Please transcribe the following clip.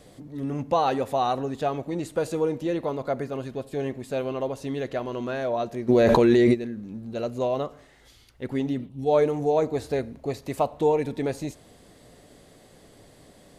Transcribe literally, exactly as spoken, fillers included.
in un paio a farlo, diciamo, quindi spesso e volentieri quando capitano situazioni in cui serve una roba simile chiamano me o altri due colleghi del, della zona, e quindi vuoi o non vuoi queste, questi fattori tutti messi insieme